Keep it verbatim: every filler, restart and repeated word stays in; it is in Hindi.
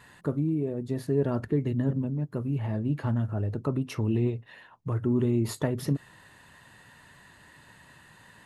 कभी अ, जैसे रात के डिनर में मैं कभी हैवी खाना खा लेता, कभी छोले भटूरे इस टाइप से।